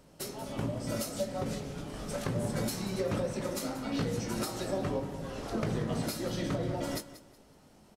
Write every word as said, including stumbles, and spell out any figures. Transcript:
C'est comme ça, achète, tu marches, c'est pour toi. C'est parce que j'ai failli